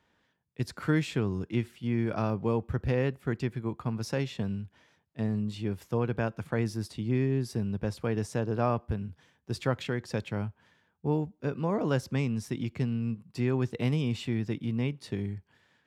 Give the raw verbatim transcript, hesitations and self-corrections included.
It's crucial if you are well prepared for a difficult conversation and you've thought about the phrases to use and the best way to set it up and the structure, et cetera. Well, it more or less means that you can deal with any issue that you need to.